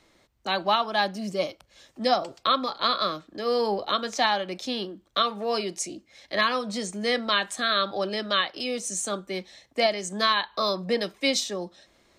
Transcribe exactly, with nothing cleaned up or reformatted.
Like, why would I do that? No, I'm a, uh-uh. No, I'm a child of the king. I'm royalty. And I don't just lend my time or lend my ears to something that is not um beneficial